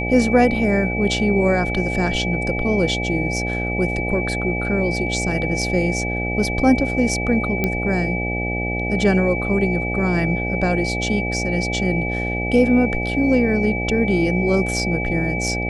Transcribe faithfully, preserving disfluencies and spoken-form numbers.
His red hair, which he wore after the fashion of the Polish Jews, with the corkscrew curls each side of his face, was plentifully sprinkled with gray. A general coating of grime about his cheeks and his chin gave him a peculiarly dirty and loathsome appearance,